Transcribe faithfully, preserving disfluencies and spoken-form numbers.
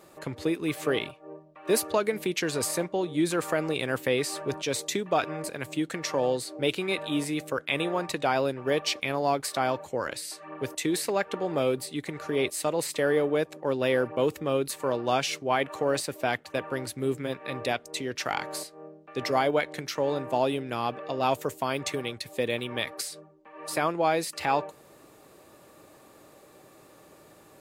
completely free. This plugin features a simple, user-friendly interface with just two buttons and a few controls, making it easy for anyone to dial in rich, analog-style chorus. With two selectable modes, you can create subtle stereo width or layer both modes for a lush, wide chorus effect that brings movement and depth to your tracks. The dry-wet control and volume knob allow for fine-tuning to fit any mix. Sound-wise, Tal